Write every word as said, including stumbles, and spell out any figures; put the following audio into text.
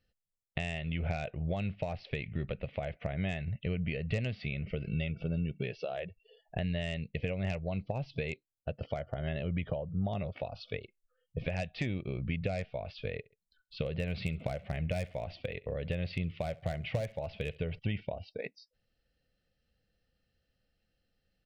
and you had one phosphate group at the five prime end, it would be adenosine for the name for the nucleoside. And then if it only had one phosphate at the five prime end, it would be called monophosphate. If it had two, it would be diphosphate. So adenosine five prime diphosphate, or adenosine five prime triphosphate if there are three phosphates.